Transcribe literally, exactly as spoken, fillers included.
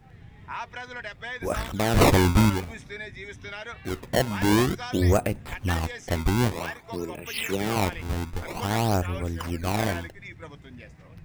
ఆ ప్రజలు డెబ్బై ఐదు సంవత్సరాలు జీవిస్తున్నారు. ప్రభుత్వం చేస్తారు.